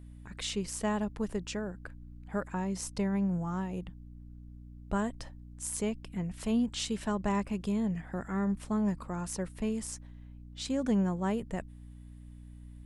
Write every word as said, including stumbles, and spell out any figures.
Akshi sat up with a jerk, her eyes staring wide. But, sick and faint, she fell back again, her arm flung across her face, shielding the light that